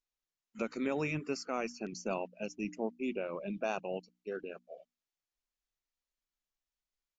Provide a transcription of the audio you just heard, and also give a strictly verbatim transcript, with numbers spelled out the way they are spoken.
The Chameleon disguised himself as the Torpedo and battled Daredevil.